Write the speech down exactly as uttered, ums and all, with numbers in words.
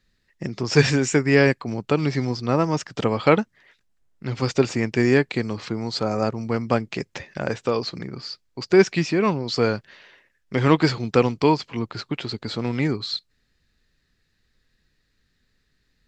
Entonces ese día como tal no hicimos nada más que trabajar. Y fue hasta el siguiente día que nos fuimos a dar un buen banquete a Estados Unidos. ¿Ustedes qué hicieron? O sea, me dijeron que se juntaron todos por lo que escucho, o sea, que son unidos.